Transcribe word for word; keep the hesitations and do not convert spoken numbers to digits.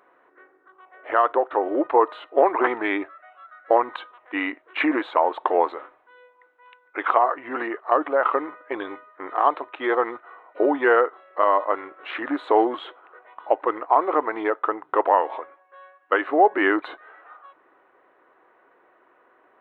Herr Doktor Rupert Henri mee und die chilisauskurse. Ik ga jullie uitleggen in een, een aantal keren hoe je uh, een chilisaus op een andere manier kunt gebruiken. Bijvoorbeeld